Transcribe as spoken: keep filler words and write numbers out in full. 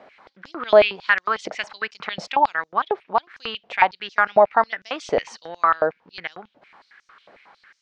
we really had a really successful week in Turnstone, or what if what if we tried to be here on a more permanent basis, or, you know,